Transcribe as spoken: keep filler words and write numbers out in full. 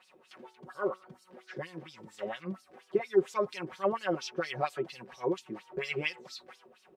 Get your fucking phone on the Straight Huffington Post, you bigots.